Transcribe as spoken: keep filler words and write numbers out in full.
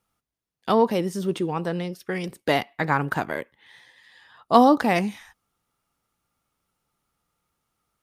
Oh, okay, this is what you want them to experience? Bet, I got 'em covered. Oh, okay.